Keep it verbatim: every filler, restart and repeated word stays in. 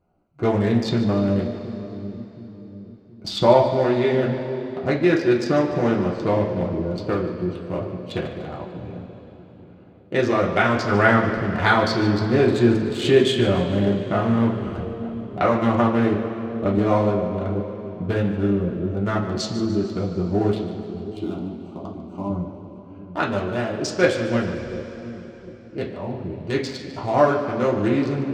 Going into my sophomore year, I guess at some point in my sophomore year, I started to just fucking check out, man. It was like bouncing around between houses, and it was just a shit show, man. I don't know. I don't know how many of y'all have uh, been through the not the smoothest of divorces. It's just fucking fun. I know that, especially when, you know, your dick's hard for no reason.